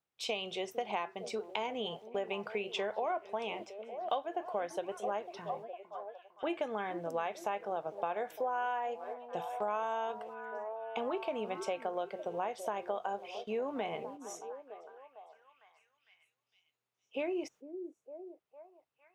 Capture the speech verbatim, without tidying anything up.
changes that happen to any living creature or a plant over the course of its lifetime. We can learn the life cycle of a butterfly, the frog, and we can even take a look at the life cycle of humans. Here you see